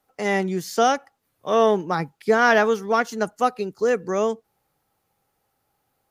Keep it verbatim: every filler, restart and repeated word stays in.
and you suck. Oh my God, I was watching the fucking clip, bro.